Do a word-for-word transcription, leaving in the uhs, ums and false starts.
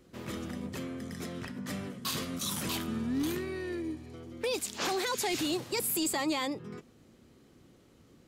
嗯 ，Ritz 烘烤脆片一試上癮。